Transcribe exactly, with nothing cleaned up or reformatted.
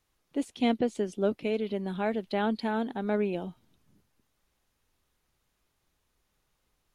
This campus is located in the heart of downtown Amarillo.